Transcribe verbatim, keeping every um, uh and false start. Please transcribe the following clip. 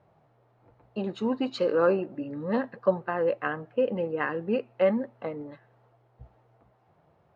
Il giudice Roy Bean compare anche negli albi N n.